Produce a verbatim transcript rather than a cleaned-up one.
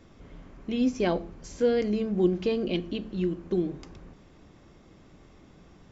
Lee Seow Ser, Lim Boon Keng and Ip Yiu Tung.